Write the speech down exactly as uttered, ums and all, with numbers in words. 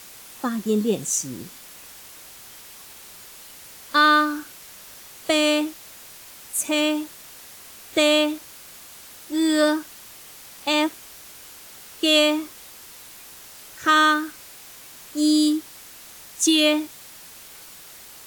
发音练习。啊、呗、切、得、呃、f、ge、哈、一、接。